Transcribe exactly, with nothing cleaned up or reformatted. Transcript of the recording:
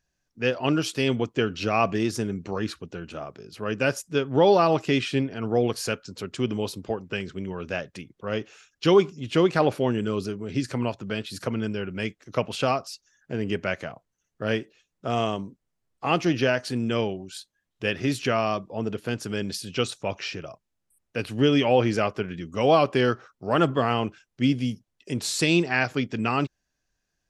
that understand what their job is and embrace what their job is, right? That's the role allocation and role acceptance are two of the most important things when you are that deep, right? Joey, Joey California knows that when he's coming off the bench, he's coming in there to make a couple shots and then get back out, right? Um, Andre Jackson knows that his job on the defensive end is to just fuck shit up. That's really all he's out there to do. Go out there, run around, be the insane athlete, the non